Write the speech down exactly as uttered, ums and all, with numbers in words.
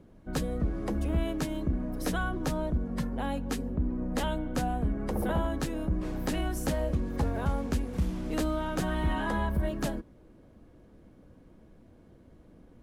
Dreaming for someone like you. Young girl, found you. Feel safe around you. You are my African.